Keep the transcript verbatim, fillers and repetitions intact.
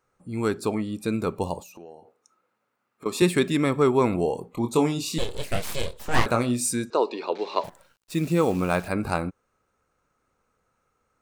因为中医真的不好说。有些学弟妹会问我，读中医系出来当医师到底好不好？今天我们来谈谈。